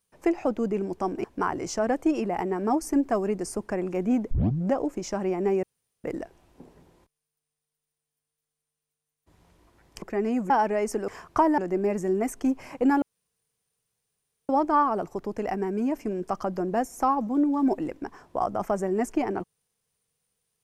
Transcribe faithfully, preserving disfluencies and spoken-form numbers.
في الحدود المطمئنة، مع الإشارة إلى أن موسم توريد السكر الجديد يبدأ في شهر يناير. الرئيس قال فلوديمير زيلينسكي إن الوضع على الخطوط الأمامية في منطقة دونباس صعب ومؤلم، وأضاف زيلينسكي أن